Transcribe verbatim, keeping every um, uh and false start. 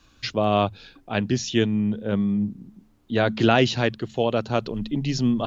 war, ein bisschen ähm, ja, Gleichheit gefordert hat. Und in diesem